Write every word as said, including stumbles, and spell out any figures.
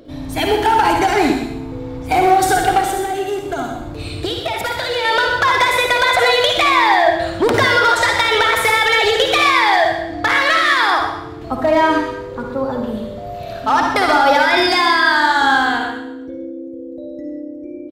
Saya bukan badai. Saya masuk ke bahasa Melayu kita. Kita sepatutnya memperkasakan bahasa Melayu kita, bukan merosakkan bahasa Melayu kita. Faham tak? Okeylah, aku lagi. Oh tu bau ya Allah.